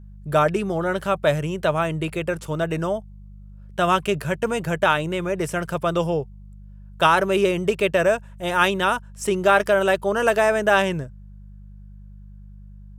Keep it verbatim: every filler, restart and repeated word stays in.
गाॾी मोड़ण खां पहिरीं तव्हां इंडिकेटरु छो न ॾिनो? तव्हां खे घटि में घटि आईने में ॾिसणु खपंदो हो। कार में इहे इंडिकेटर ऐं आईना सींगार करण लाइ कोन लॻाया वेंदा आहिनि।